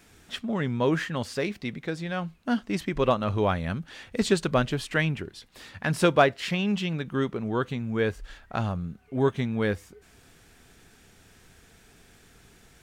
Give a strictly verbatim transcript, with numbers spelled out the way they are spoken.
much more emotional safety because, you know, eh, these people don't know who I am. It's just a bunch of strangers. And so by changing the group and working with, um, working with